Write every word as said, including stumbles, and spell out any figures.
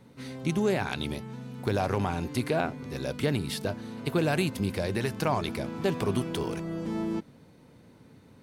di due anime, quella romantica del pianista e quella ritmica ed elettronica del produttore.